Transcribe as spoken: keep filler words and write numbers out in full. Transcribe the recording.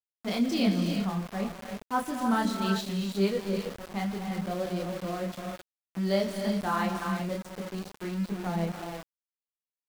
The Indian Leconte has his imagination jadedly representing the nobility of his origin, and lives and dies in the midst of these dreams of pride.